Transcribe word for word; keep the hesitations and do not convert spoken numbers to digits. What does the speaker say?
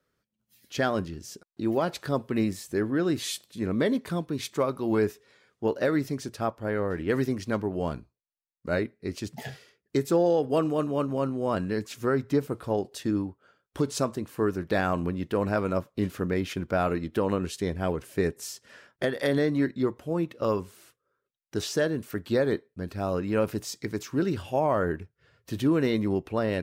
Challenges. You watch companies, they're really, you know, many companies struggle with, well, everything's a top priority. Everything's number one, right? It's just, it's all one, one, one, one, one. It's very difficult to put something further down when you don't have enough information about it. You don't understand how it fits. And and then your your point of the set and forget it mentality, you know, if it's if it's really hard to do an annual plan,